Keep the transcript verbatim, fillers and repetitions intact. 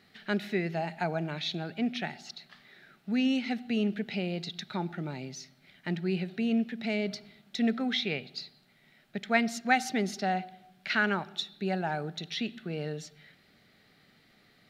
and further our national interest. We have been prepared to compromise, and we have been prepared to negotiate. But Westminster cannot be allowed to treat Wales